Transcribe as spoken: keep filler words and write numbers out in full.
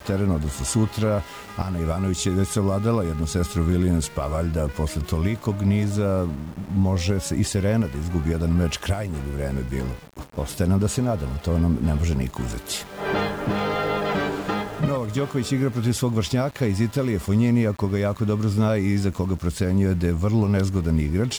teren, odnosno sutra. Ana Ivanović je već savladala jednu sestru Williams, pa valjda posle tolikog niza može se i Serena da izgubi jedan meč, krajnje bi vreme bilo. Ostaje nam da se nadamo, to nam ne može niko uzeti. Novak Đoković igra protiv svog vršnjaka iz Italije, Fognini, koga jako dobro zna i za koga procenjuje da je vrlo nezgodan igrač.